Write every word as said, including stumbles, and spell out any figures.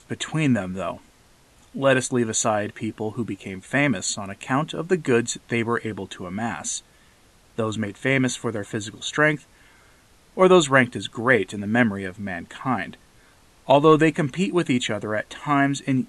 between them, though. Let us leave aside people who became famous on account of the goods they were able to amass, those made famous for their physical strength, or those ranked as great in the memory of mankind, although they compete with each other at times in